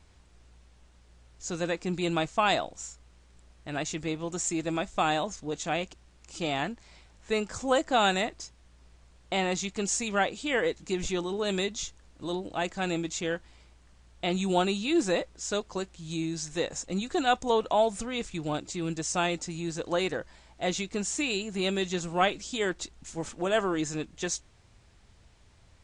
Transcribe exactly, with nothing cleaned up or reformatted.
so that it can be in my files. And I should be able to see it in my files, which I can. Then click on it, and as you can see right here, it gives you a little image, a little icon image here, and you want to use it, so click Use This. And you can upload all three if you want to and decide to use it later. As you can see, the image is right here. To, for whatever reason, it just